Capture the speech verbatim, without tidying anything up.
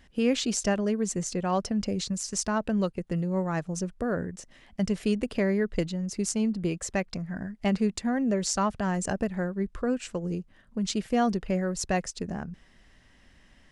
Here she steadily resisted all temptations to stop and look at the new arrivals of birds, and to feed the carrier pigeons who seemed to be expecting her, and who turned their soft eyes up at her reproachfully when she failed to pay her respects to them.